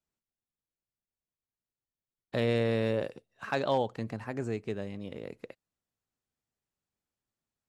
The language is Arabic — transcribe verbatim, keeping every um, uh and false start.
آه حاجة اه كان كان حاجة زي كده يعني.